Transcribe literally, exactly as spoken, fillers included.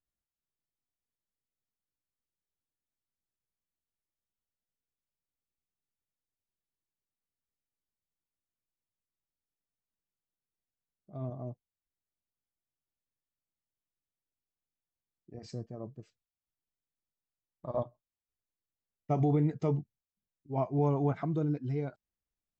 اه اه. يا ساتر يا رب. اه. طب وبن... طب و... و... والحمد لله اللي هي